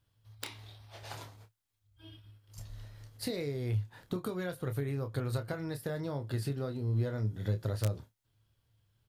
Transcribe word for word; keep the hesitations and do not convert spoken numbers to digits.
Sí, ¿tú qué hubieras preferido? ¿Que lo sacaran este año o que sí lo hubieran retrasado?